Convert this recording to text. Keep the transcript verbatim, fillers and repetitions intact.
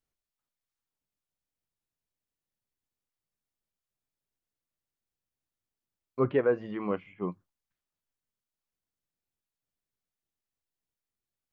Ok, vas-y, dis-moi, je suis chaud.